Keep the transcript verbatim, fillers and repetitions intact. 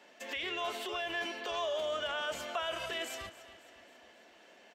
Y lo suena en todas partes.